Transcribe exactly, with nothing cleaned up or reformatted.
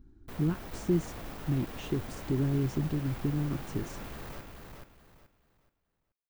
Lapses, makeshifts, delays and irregularities.